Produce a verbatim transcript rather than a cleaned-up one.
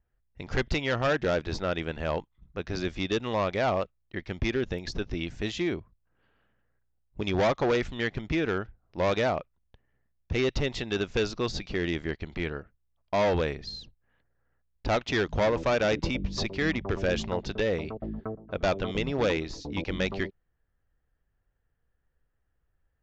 Encrypting your hard drive does not even help, because if you didn't log out, your computer thinks the thief is you. When you walk away from your computer, log out. Pay attention to the physical security of your computer. Always. Talk to your qualified I T security professional today about the many ways you can make your